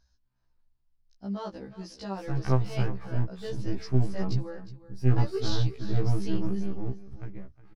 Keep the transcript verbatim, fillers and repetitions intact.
A mother whose daughter was paying her a visit said to her, "I wish you could have seen the